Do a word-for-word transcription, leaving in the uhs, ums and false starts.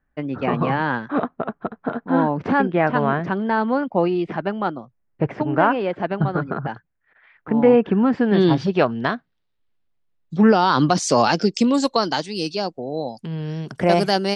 얘기 아니야. 어, 산, 장, 신기하구만. 장남은 거의 사백만 원. 백수인가? 통장에 얘 사백만 원 있다. 어, 근데 김문수는 음, 자식이 없나? 몰라, 안 봤어. 아, 그 김문수 건 나중에 얘기하고. 음, 자, 그 그래. 다음에